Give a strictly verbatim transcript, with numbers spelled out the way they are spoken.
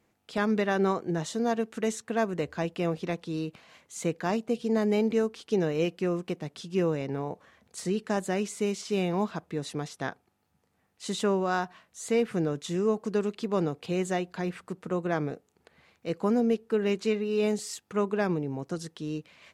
キャンベラのナショナルプレスクラブで会見を開き、世界的な燃料危機の影響を受けた企業への追加財政支援を発表しました。首相は政府のじゅうおくドル規模の経済回復プログラム、エコノミック・レジリエンス・プログラムに基づき、